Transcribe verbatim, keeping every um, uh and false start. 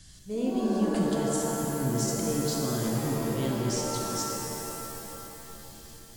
Maybe you could get something on the stage line.